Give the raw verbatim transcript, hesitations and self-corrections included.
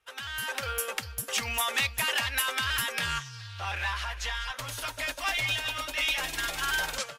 चुमा में कराना माना तो राजा रुस के कोई लुधियाना।